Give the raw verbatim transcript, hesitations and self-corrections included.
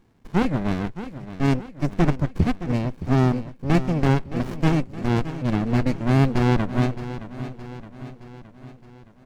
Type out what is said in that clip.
bigger and it's going to protect me from making that mistake with, you know, maybe granddad or grandpa.